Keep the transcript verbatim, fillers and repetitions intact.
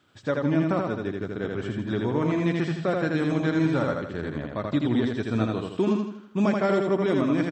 Este argumentată de către președintele Voronin necesitatea de modernizare a P C R M. Partidul este sănătos tun, numai că are o problemă, nu este